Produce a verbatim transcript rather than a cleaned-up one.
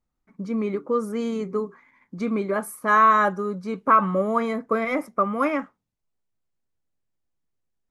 de milho cozido, de milho assado, de pamonha. Conhece pamonha?